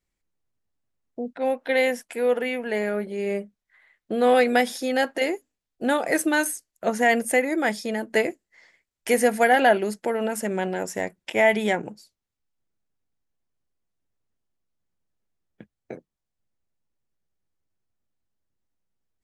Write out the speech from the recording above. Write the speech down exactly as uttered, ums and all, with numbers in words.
¿Cómo crees? Qué horrible, oye. No, imagínate. No, es más, o sea, en serio, imagínate que se fuera la luz por una semana, o sea, ¿qué haríamos?